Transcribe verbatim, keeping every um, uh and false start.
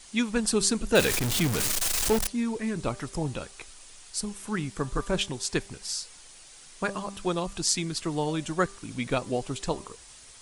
You've been so sympathetic and human, both you and Doctor Thorndyke. So free from professional stiffness. My aunt went off to see Mister Lawley directly we got Walter's telegram.